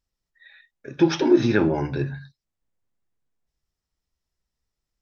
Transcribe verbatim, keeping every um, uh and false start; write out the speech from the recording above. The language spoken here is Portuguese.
Tu costumas ir aonde?